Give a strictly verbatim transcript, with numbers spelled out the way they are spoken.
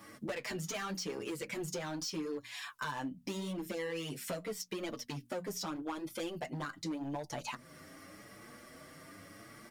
what it comes down to is it comes down to um, being very focused, being able to be focused on one thing, but not doing multitasking.